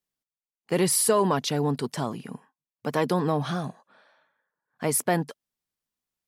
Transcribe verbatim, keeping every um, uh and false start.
There is so much I want to tell you, but I don't know how. I spent